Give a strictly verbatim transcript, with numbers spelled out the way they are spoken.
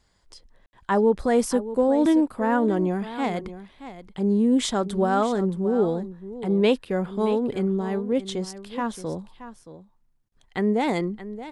I will place a golden crown on your head, and you shall dwell and rule and make your home in my richest castle. And then